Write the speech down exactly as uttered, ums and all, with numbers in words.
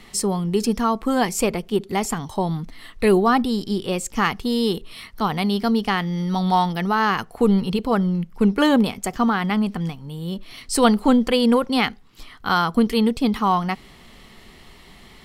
กระทรวงดิจิทัลเพื่อเศรษฐกิจและสังคมหรือว่า ดี อี เอส ค่ะที่ก่อนหน้านี้ก็มีการมองๆกันว่าคุณอิทธิพลคุณปลื้มเนี่ยจะเข้ามานั่งในตำแหน่งนี้ส่วนคุณตรีนุชเนี่ยคุณตรีนุชเทียนทองนะ